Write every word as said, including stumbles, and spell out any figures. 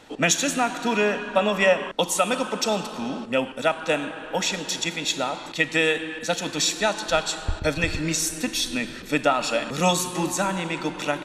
Mężczyzna, który, panowie, od samego początku miał raptem osiem czy dziewięć lat, kiedy zaczął doświadczać pewnych mistycznych wydarzeń, rozbudzaniem jego pragnienia.